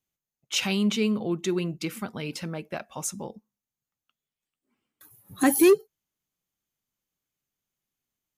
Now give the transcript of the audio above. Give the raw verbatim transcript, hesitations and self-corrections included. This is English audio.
changing or doing differently to make that possible? I think